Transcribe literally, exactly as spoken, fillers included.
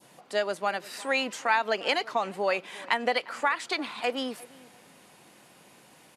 was one of three traveling in a convoy and that it crashed in heavy